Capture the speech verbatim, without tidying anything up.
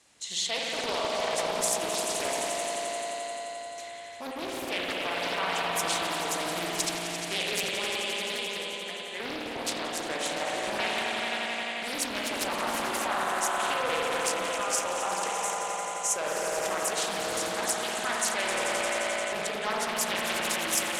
to shape the world as we see it today. When we think about how transition methods are used, there is one unique and very important observation that we can make. These methods are often found as purely personal household objects, so transition methods must be quite straightforward. We do not expect them to use